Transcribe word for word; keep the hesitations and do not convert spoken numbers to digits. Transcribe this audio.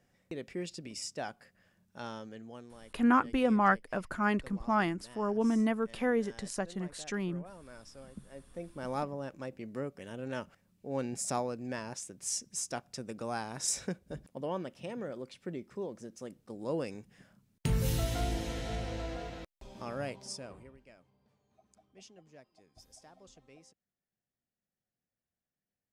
It appears to be stuck. Um, and one like cannot be a mark of kind compliance, for a woman never and, carries it to uh, such an like extreme. Now, so I, I think my lava lamp might be broken. I don't know. One solid mass that's stuck to the glass. Although on the camera it looks pretty cool because it's like glowing. All right, so here we go. Mission objectives: establish a base.